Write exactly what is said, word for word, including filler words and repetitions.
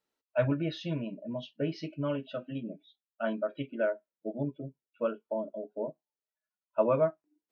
I will be assuming a most basic knowledge of Linux, and in particular Ubuntu twelve point oh four. However,